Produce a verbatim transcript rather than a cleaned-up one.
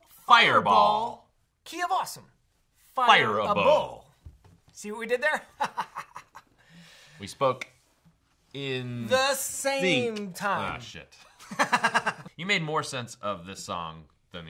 Fireball. Key of awesome. Fire, Fire a, a bow. bow. See what we did there? We spoke in the same sync. time. Ah, shit. You made more sense of this song than the